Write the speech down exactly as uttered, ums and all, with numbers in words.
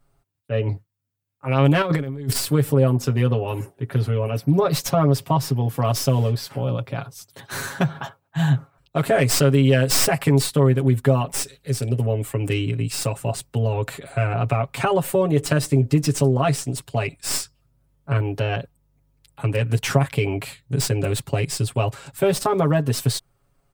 thing. And I'm now going to move swiftly on to the other one because we want as much time as possible for our solo spoiler cast. Okay, so the uh, second story that we've got is another one from the, the Sophos blog uh, about California testing digital license plates and uh, and the, the tracking that's in those plates as well. First time I read this, for